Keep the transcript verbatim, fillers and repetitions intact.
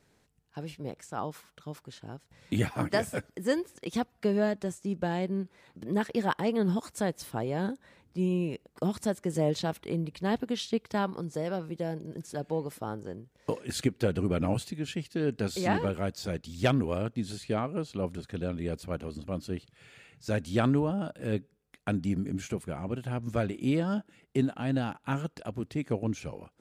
Habe ich mir extra auf, drauf geschafft. Ja. Und das ja. sind, ich habe gehört, dass die beiden nach ihrer eigenen Hochzeitsfeier die Hochzeitsgesellschaft in die Kneipe gestickt haben und selber wieder ins Labor gefahren sind. Oh, es gibt darüber hinaus die Geschichte, dass ja? sie bereits seit Januar dieses Jahres, Lauf des Kalenderjahres zwanzig zwanzig, seit Januar äh, an dem Impfstoff gearbeitet haben, weil er in einer Art Apotheker-Rundschau